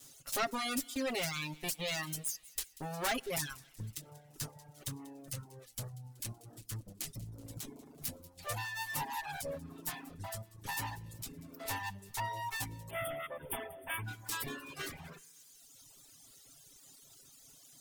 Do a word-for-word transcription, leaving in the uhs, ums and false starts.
Clubland Q and A begins right now.